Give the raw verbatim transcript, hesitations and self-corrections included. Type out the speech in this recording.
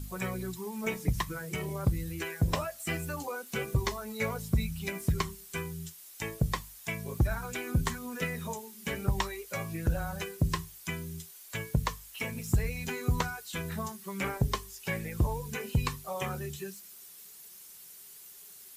For now your rumors explain you a billion. What is the worth of the one you're speaking to? What value do they hold in the weight of your lies? Can they save you out your compromise? Can they hold the heat or are they just